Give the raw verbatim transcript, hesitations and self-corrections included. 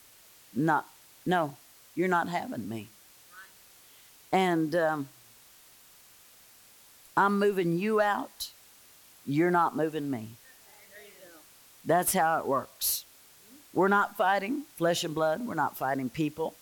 not, no, you're not having me. And um, I'm moving you out. You're not moving me. That's how it works. We're not fighting flesh and blood. We're not fighting people.